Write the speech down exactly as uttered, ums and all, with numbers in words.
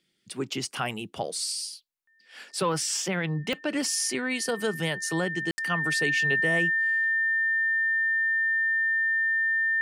which is Tiny Pulse. So a serendipitous series of events led to this conversation today.